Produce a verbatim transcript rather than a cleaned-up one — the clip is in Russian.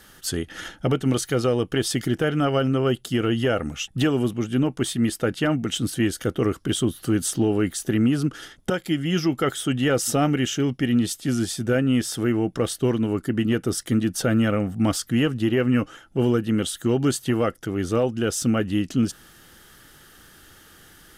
Об этом рассказала пресс-секретарь Навального Кира Ярмаш. Дело возбуждено по семи статьям, в большинстве из которых присутствует слово «экстремизм». Так и вижу, как судья сам решил перенести заседание из своего просторного кабинета с кондиционером в Москве в деревню во Владимирской области в актовый зал для самодеятельности.